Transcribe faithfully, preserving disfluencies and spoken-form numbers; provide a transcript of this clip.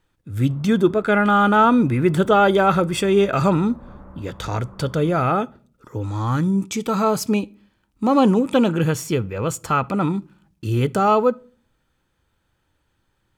विद्युदुपकरणानां विविधतायाः विषये अहं यथार्थतया रोमाञ्चितः अस्मि। मम नूतनगृहस्य व्यवस्थापनम् एतावत्